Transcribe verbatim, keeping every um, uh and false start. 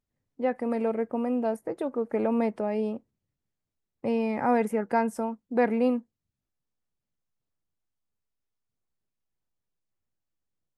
Ya que me lo recomendaste, yo creo que lo meto ahí, eh, a ver si alcanzo Berlín.